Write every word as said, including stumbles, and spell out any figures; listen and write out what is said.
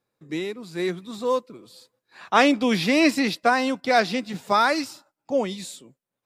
perceber os erros dos outros. A indulgência está em o que a gente faz com isso.